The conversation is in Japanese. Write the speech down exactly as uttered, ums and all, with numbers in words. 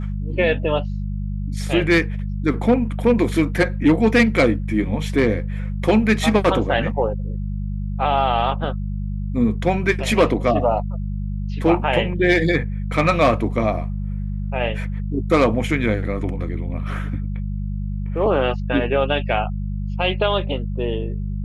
にかいやってます。それで、はい、で今, 今度それて横展開っていうのをして、飛んで千葉とかね。ああ、うん、飛んで千葉とか、はい、とはい、飛んで神奈川とか、はい。言ったら面白いんじゃないかなと思うんだけどな。どうなんですかね。でもなんか、埼玉県って、